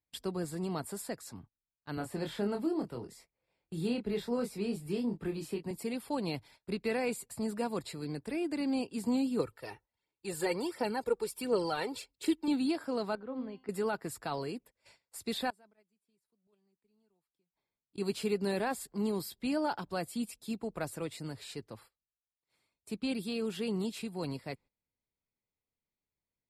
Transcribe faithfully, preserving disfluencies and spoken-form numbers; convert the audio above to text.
чтобы заниматься сексом. Она совершенно вымоталась. Ей пришлось весь день провисеть на телефоне, припираясь с несговорчивыми трейдерами из Нью-Йорка. Из-за них она пропустила ланч, чуть не въехала в огромный Кадиллак Эскалейд, спеша забрать детей с футбольной тренировки, и в очередной раз не успела оплатить кипу просроченных счетов. Теперь ей уже ничего не хотелось.